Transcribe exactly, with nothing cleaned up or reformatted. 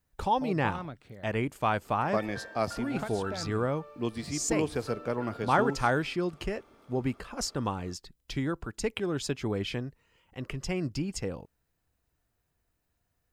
Call me now at eight five five, three four zero, SAFE. My Retire Shield kit will be customized to your particular situation and contain detailed